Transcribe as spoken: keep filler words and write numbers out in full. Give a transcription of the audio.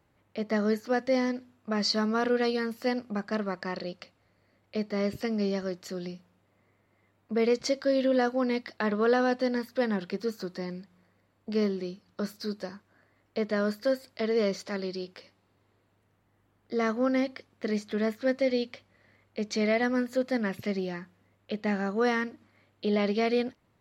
Eta goiz batean, basoan barrura joan zen bakar-bakarrik, eta ez zen gehiago itzuli. Bere etxeko hiru lagunek arbola baten azpian aurkitu zuten, geldi, hoztuta, eta hoztoz erdia estalirik. Lagunek, tristuraz beterik, etxera eraman zuten azeria, eta gauean, hilariaren